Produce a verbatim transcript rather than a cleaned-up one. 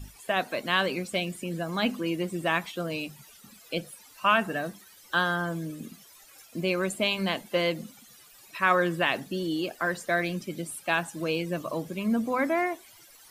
upset, but now that you're saying seems unlikely, this is actually, it's positive. Um, they were saying that the powers that be are starting to discuss ways of opening the border.